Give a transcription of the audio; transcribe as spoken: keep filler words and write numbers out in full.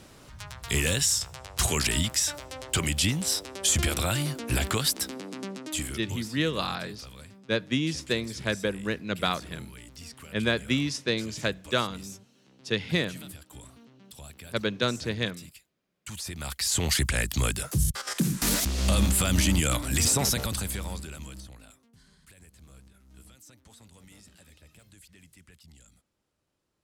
Hélas, Projet X, Tommy Jeans, Superdry, Lacoste. Tu veux Did he realize that these things had been written about him, and that these things had done to him, had been done to him? Toutes ces marques sont chez Planète Mode. Hommes, femmes, juniors, les cent cinquante références de la mode sont là. Planète Mode, vingt-cinq pour cent de remise avec la carte de fidélité Platinium.